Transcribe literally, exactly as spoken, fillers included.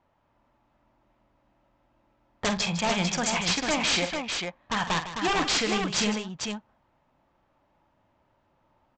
当全家人坐下吃饭时，爸爸又吃了一惊。